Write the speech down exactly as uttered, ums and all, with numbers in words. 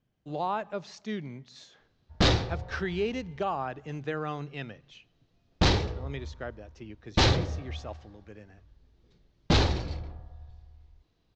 A lot of students have created God in their own image. Now, let me describe that to you because you may see yourself a little bit in it.